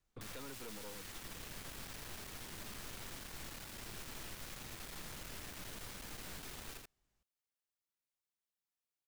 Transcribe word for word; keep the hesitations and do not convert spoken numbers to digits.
طب بتعمل ايه في الامارات؟